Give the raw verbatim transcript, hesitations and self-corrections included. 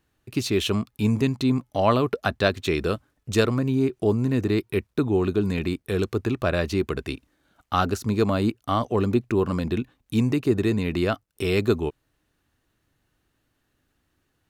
ക്ക് ശേഷം Indian team all out attack ചെയ്ത് ജർമ്മനിയെ ഒന്നിനെതിരെ എട്ട് ഗോളുകൾ നേടി എളുപ്പത്തിൽ പരാജയപ്പെടുത്തി, ആകസ്മികമായി ആ ഒളിമ്പിക് ടൂർണമെന്റിൽ ഇന്ത്യയ്ക്കെതിരെ നേടിയ ഏക ഗോൾ.